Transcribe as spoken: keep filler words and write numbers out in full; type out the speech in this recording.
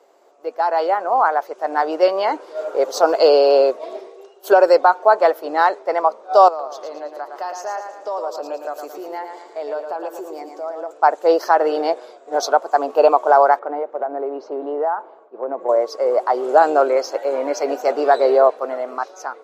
De cara ya, ¿no?, a las fiestas navideñas, eh, son eh, flores de Pascua que al final tenemos todos en nuestras casas, todos en nuestra oficina, en los establecimientos, en los parques y jardines. Y nosotros pues también queremos colaborar con ellos pues dándole visibilidad y bueno pues eh, ayudándoles en esa iniciativa que ellos ponen en marcha.